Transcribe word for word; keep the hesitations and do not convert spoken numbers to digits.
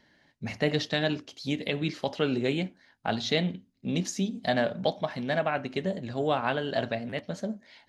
محتاج اشتغل كتير قوي الفترة اللي جاية، علشان نفسي انا بطمح ان انا بعد كده اللي هو على الاربعينات مثلا